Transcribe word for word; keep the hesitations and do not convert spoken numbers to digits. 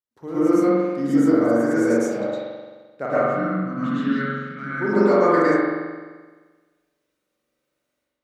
Impulse diese Weise gesetzt hat. Dafür wünsche ich eine wunderbare